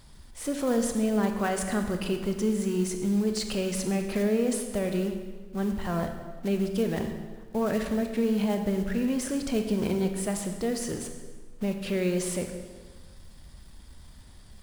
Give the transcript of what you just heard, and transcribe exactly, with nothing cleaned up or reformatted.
Syphilis may likewise complicate the disease, in which case Mercurius thirty, one pellet, may be given, or if mercury had been previously taken in excessive doses, Mercurius six.